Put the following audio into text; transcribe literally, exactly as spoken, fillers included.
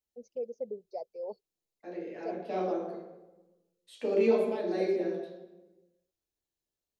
इसकी वजह से डूब जाते हो। अरे यार, चलो क्या बोलो। बात कर। स्टोरी ऑफ माय लाइफ यार।